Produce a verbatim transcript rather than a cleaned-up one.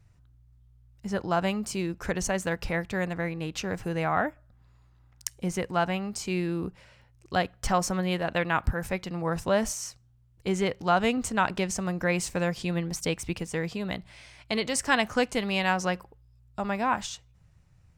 Is it loving to criticize their character and the very nature of who they are? Is it loving to like tell somebody that they're not perfect and worthless? Is it loving to not give someone grace for their human mistakes because they're a human? And it just kind of clicked in me, and I was like, oh my gosh,